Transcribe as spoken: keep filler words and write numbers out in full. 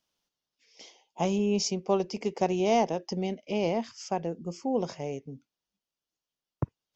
Hy hie yn syn politike karrière te min each foar de gefoelicheden.